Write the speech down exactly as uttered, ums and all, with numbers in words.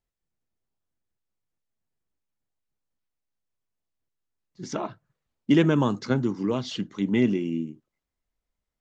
C'est ça. Il est même en train de vouloir supprimer les,